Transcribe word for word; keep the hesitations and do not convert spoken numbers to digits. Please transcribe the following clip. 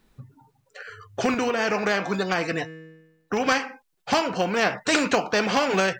คุณดูแลโรงแรมคุณยังไงกันเนี่ยรู้ไหมห้องผมเนี่ยจิ้งจกเต็มห้องเลย